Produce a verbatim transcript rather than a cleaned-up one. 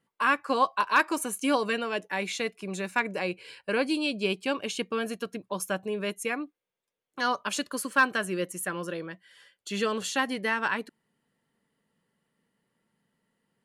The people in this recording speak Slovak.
ako a ako sa stihol venovať aj všetkým, že fakt aj rodine, deťom, ešte pomedzi to tým ostatným veciam. A všetko sú fantasy veci, samozrejme. Čiže on všade dáva aj tú